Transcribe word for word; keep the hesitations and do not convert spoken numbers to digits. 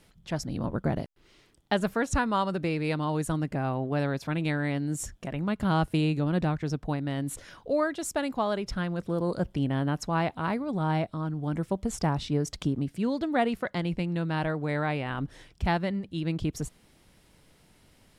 Trust me, you won't regret it. As a first-time mom with a baby, I'm always on the go, whether it's running errands, getting my coffee, going to doctor's appointments, or just spending quality time with little Athena. And that's why I rely on wonderful pistachios to keep me fueled and ready for anything, no matter where I am. Kevin even keeps a